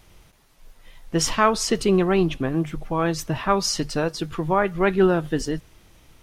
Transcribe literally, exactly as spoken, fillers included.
This house-sitting arrangement requires the house-sitter to provide regular visits